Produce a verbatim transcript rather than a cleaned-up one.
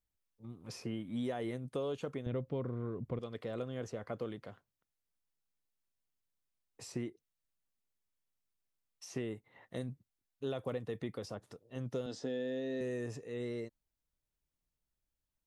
Mm, sí, y ahí en todo Chapinero por, por donde queda la Universidad Católica. Sí, sí, en la cuarenta y pico, exacto. Entonces, eh,